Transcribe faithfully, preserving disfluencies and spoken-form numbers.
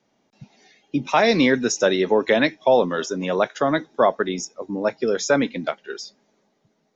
He pioneered the study of organic polymers and the electronic properties of molecular semiconductors.